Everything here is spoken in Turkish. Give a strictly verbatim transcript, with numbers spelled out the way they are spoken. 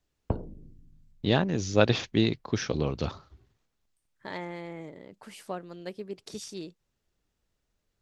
Yani zarif bir kuş olurdu. He, kuş formundaki bir kişi.